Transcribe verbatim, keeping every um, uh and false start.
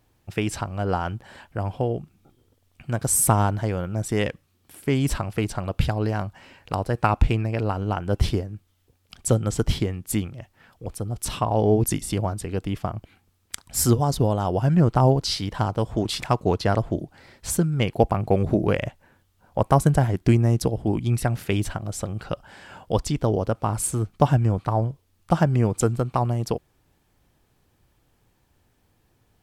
非常的蓝，然后那个山还有那些非常非常的漂亮，然后再搭配那个蓝蓝的天，真的是天境诶，我真的超级喜欢这个地方。实话说啦，我还没有到其他的湖，其他国家的湖，是美国班公湖诶，我到现在还对那座湖印象非常的深刻。我记得我的巴士都还没有到，都还没有真正到那一座